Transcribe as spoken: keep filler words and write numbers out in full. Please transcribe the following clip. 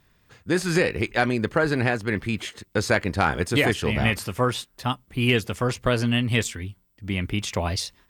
This is it. He, I mean, the president has been impeached a second time. It's official yes, and now. It's the first time, he is the first president in history to be impeached twice.